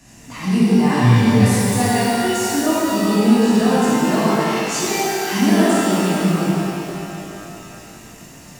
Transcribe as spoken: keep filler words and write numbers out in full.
당뇨보다 숫자가 클수록 기능은 줄어지며 실은 가늘어지게 됩니다.